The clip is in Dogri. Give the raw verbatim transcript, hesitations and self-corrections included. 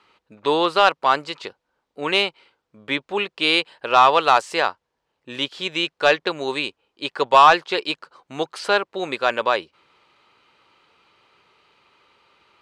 दो ज्हार पंज च, उ'नें विपुल के. रावल आसेआ लिखी दी कल्ट मूवी इकबाल च इक मुखसर भूमिका नभाई।